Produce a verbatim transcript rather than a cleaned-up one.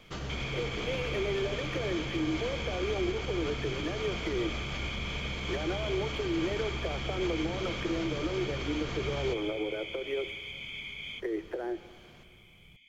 En la década del cincuenta había un grupo de veterinarios que ganaban mucho dinero cazando monos, criándolos y vendiéndoselos a los laboratorios extranjeros.